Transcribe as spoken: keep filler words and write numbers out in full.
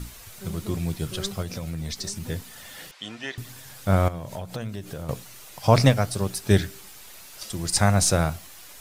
нөгөө дүрмүүд явж байгаа хоёлын өмнө ярьжсэн те. Энэ дээр одоо ингээд хоолны газрууд дээр зүгээр цаанаасаа